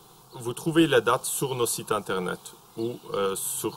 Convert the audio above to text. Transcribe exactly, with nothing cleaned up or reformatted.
Vous trouvez les dates sur nos sites internet ou euh, sur